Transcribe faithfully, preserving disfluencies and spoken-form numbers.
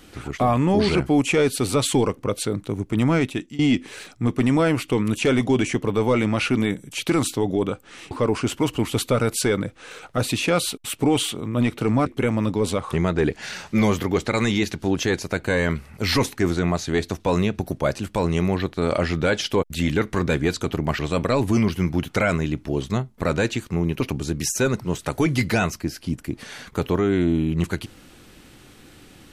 А оно уже... уже получается за сорок процентов, вы понимаете? И мы понимаем, что в начале года еще продавали машины две тысячи четырнадцатого года, хороший спрос, потому что старые цены, а сейчас спрос на некоторые марки прямо на глазах. И модели. Но, с другой стороны, если получается такая жесткая взаимосвязь, то вполне покупатель вполне может ожидать, что дилер, продавец, который машину забрал, вынужден будет рано или поздно продать их, ну, не то чтобы за бесценок, но с такой гигантской скидкой, которая ни в какие...